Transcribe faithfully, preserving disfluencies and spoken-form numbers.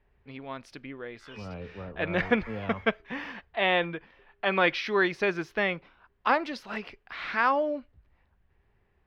he wants to be racist. Right, right, and right. Then, yeah. and, and like, sure, he says his thing. I'm just like, how,